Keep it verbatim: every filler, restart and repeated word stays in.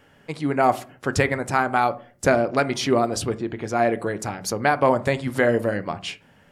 Thank you enough for taking the time out to let me chew on this with you because I had a great time. So Matt Bowen, thank you very, very much.